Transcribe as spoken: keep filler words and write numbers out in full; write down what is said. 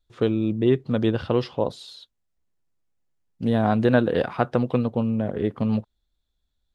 في البيت ما بيدخلوش خاص. يعني عندنا ال- حتى ممكن نكون يكون